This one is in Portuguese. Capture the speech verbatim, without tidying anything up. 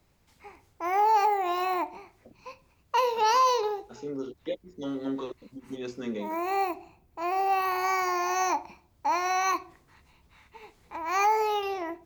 Assim de repente, não, nunca não conheço ninguém.